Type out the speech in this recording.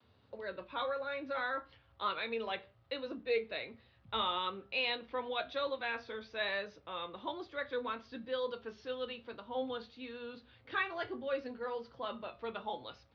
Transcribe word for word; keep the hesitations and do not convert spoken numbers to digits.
where the power lines are. Um, I mean, like, it was a big thing. Um, and from what Joe Levasseur says, um, the homeless director wants to build a facility for the homeless to use, kind of like a Boys and Girls Club, but for the homeless.